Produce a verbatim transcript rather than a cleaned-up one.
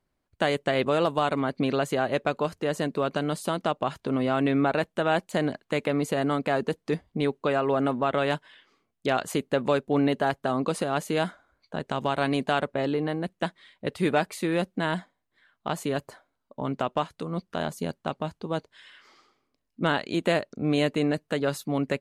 tai että ei voi olla varma, että millaisia epäkohtia sen tuotannossa on tapahtunut ja on ymmärrettävää, että sen tekemiseen on käytetty niukkoja luonnonvaroja ja sitten voi punnita, että onko se asia tai tavara niin tarpeellinen, että, että hyväksyy, että nämä asiat on tapahtunut tai asiat tapahtuvat. Mä itse mietin, että jos mun